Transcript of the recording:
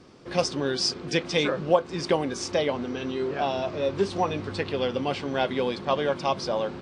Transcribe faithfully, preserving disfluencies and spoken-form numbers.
Customers dictate sure. what is going to stay on the menu. Yeah. Uh, uh, this one in particular, the mushroom ravioli, is probably our top seller.